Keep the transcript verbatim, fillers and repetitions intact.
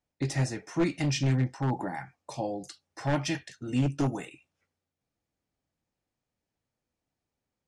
It has a pre-engineering program called Project Lead the Way.